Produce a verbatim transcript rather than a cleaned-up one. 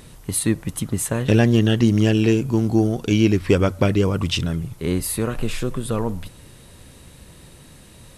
Et ce petit message et sera quelque chose que nous allons